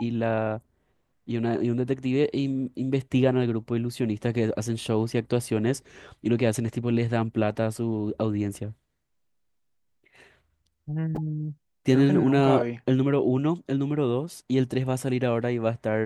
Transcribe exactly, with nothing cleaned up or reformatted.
y la y, una, y un detective in- investigan al grupo de ilusionistas que hacen shows y actuaciones y lo que hacen es tipo les dan plata a su audiencia. Mm, creo que Tienen nunca una, vi. el número uno, el número dos y el tres va a salir ahora y va a estar